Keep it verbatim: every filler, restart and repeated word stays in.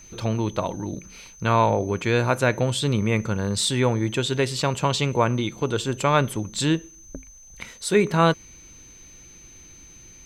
通路导入。然后我觉得它在公司里面可能适用于就是类似像创新管理或者是专案组织，所以它